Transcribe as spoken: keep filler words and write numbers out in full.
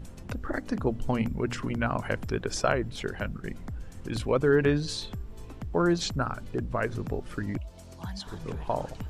The practical point which we now have to decide, Sir Henry, is whether it is or is not advisable for you to Scribble Hall.